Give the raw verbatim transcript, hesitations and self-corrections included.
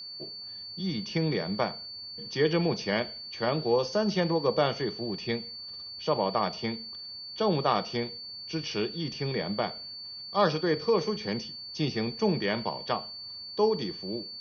一厅联办。截至目前，全国三千多个办税服务厅、社保大厅、政务大厅支持一厅联办，二是对特殊群体进行重点保障，兜底服务。